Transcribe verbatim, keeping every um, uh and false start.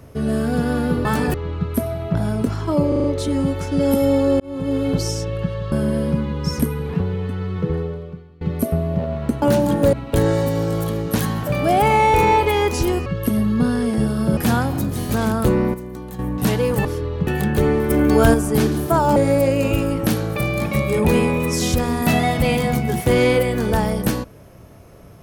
Love, I'll hold you close. Where did you in my arms come from? Pretty wolf, was it far away? Your wings shine in the fading light.